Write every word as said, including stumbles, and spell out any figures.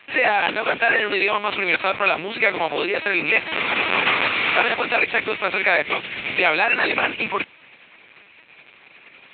O sea, no cantar en un idioma más universal para la música como podría ser el inglés. Dame cuenta, Richard, acerca de esto. De hablar en alemán y por